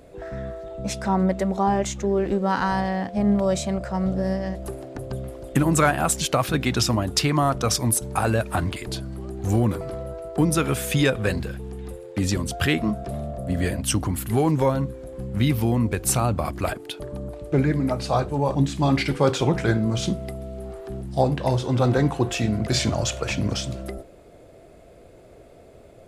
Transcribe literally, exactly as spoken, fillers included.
Ich komme mit dem Rollstuhl überall hin, wo ich hinkommen will. In unserer ersten Staffel geht es um ein Thema, das uns alle angeht. Wohnen. Unsere vier Wände. Wie sie uns prägen, wie wir in Zukunft wohnen wollen, wie Wohnen bezahlbar bleibt. Wir leben in einer Zeit, wo wir uns mal ein Stück weit zurücklehnen müssen und aus unseren Denkroutinen ein bisschen ausbrechen müssen.